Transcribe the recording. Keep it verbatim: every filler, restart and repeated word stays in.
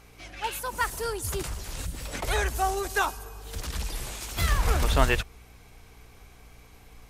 Elles sont partout ici. Attention à des trucs.